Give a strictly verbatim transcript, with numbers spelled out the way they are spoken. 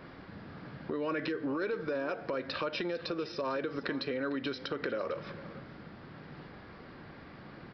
We want to get rid of that by touching it to the side of the container we just took it out of.